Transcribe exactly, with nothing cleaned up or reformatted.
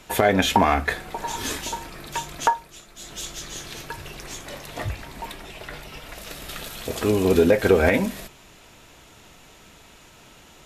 Fijne smaak. Dat roeren we er lekker doorheen.